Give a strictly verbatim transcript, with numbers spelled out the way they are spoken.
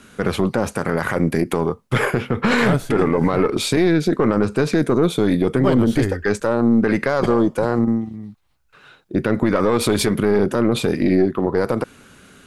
Me resulta hasta relajante y todo. Pero, ah, ¿sí? pero lo malo... Sí, sí, con la anestesia y todo eso. Y yo tengo bueno, un dentista sí. que es tan delicado y tan... y tan cuidadoso y siempre tal, no sé. Y como que da tanta...